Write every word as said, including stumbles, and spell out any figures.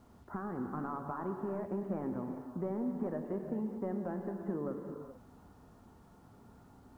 Prime on our body care and candle. Then get a fifteen stem bunch of tulips.